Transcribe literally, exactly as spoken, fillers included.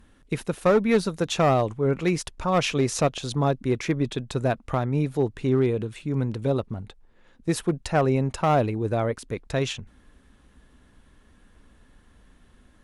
If the phobias of the child were at least partially such as might be attributed to that primeval period of human development, this would tally entirely with our expectation.